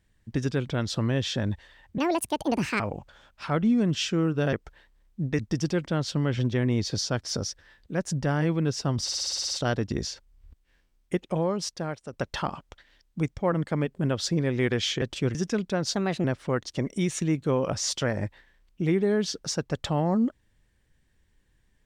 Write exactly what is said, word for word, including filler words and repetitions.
digital transformation. Now let's get into the how. How do you ensure that the digital transformation journey is a success? Let's dive into some strategies. It all starts at the top with thought and commitment of senior leadership. Your digital transformation efforts can easily go astray. Leaders set the tone